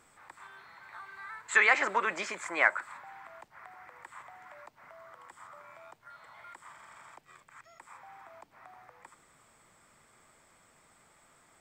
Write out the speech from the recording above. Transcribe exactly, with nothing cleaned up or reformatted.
Все, я сейчас буду десять снег.